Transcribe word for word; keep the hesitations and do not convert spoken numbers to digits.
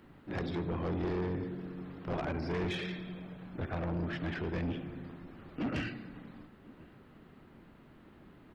تجربه های با ارزش و فراموش نشدنی.